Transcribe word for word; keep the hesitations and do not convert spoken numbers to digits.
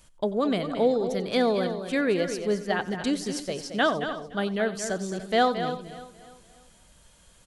A woman, old and ill and furious, with that Medusa's face. No, my nerves suddenly failed me.